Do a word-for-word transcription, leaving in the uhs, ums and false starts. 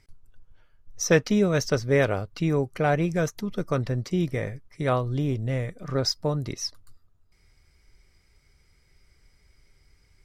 Se tio estas vera, tio klarigas tute kontentige, kial li ne respondis.